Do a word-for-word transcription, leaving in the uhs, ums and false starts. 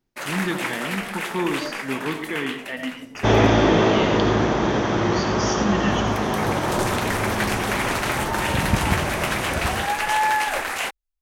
Mine de Graines propose le recueil à l'éditeur Syménagerie.